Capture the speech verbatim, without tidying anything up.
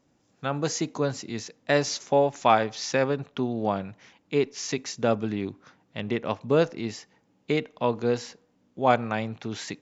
number sequence is S four five seven two one eight six W and date of birth is eight August one nine two six